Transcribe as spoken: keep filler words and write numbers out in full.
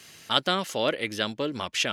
आतां for example म्हापश्यां